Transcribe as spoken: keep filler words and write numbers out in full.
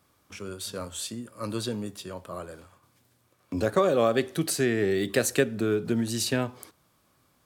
Je, c'est aussi un deuxième métier en parallèle. D'accord, alors avec toutes ces casquettes de, de musicien,